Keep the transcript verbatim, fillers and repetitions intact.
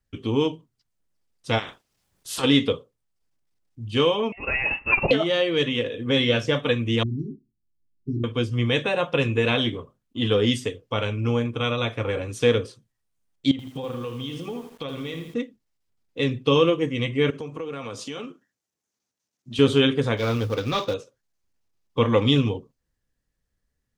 YouTube, o sea, solito. Yo vería y vería, vería si aprendía. Pues mi meta era aprender algo y lo hice para no entrar a la carrera en ceros. Y por lo mismo, actualmente, en todo lo que tiene que ver con programación, yo soy el que saca las mejores notas. Por lo mismo.